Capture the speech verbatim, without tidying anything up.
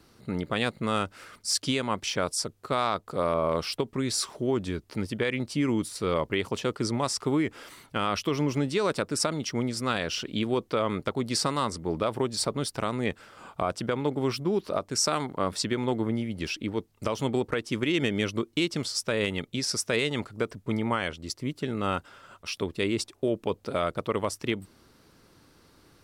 Непонятно, с кем общаться, как, что происходит, на тебя ориентируются, приехал человек из Москвы, что же нужно делать, а ты сам ничего не знаешь. И вот такой диссонанс был, да, вроде с одной стороны тебя многого ждут, а ты сам в себе многого не видишь. И вот должно было пройти время между этим состоянием и состоянием, когда ты понимаешь действительно, что у тебя есть опыт, который востребован.